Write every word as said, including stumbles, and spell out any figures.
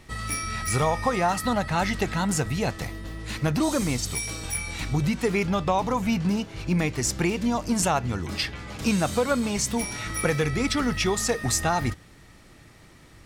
Z roko jasno nakažite, kam zavijate. Na drugem mestu. Bodite vedno dobro vidni, imejte sprednjo in zadnjo luč. In na prvem mestu pred rdečo lučjo se ustavite.